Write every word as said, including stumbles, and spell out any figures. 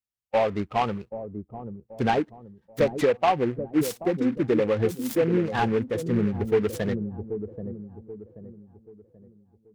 or the economy. Tonight, Fed Chair Powell is scheduled to deliver his semi-annual testimony before the Senate.